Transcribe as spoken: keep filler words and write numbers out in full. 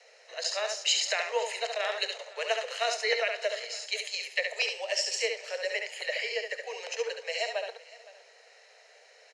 الأشخاص باش يستعملوهم في نقل عملتهم، والنقل خاصة يطلع بالترخيص. كيف كيف تكوين مؤسسات الخدمات الفلاحية تكون من جملة مهام